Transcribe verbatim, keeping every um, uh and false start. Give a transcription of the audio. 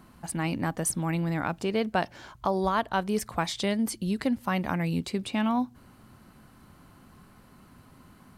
last night, not this morning when they were updated, but a lot of these questions you can find on our YouTube channel.